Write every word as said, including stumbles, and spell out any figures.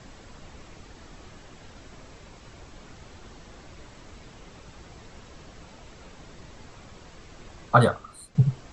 ありゃ。